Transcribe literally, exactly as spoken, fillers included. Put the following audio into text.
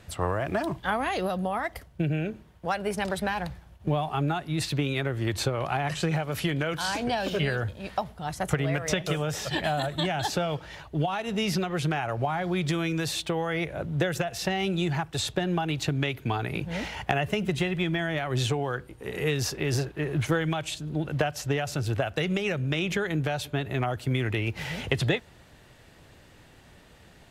That's where we're at now. All right. Well, Mark, mm-hmm. why do these numbers matter? Well, I'm not used to being interviewed, so I actually have a few notes I know, here. You, you, oh, gosh, that's pretty hilarious. Meticulous. uh, yeah, so why do these numbers matter? Why are we doing this story? Uh, there's that saying, you have to spend money to make money. Mm-hmm. And I think the J W Marriott Resort is, is, is very much, that's the essence of that. They made a major investment in our community. Mm-hmm. It's a big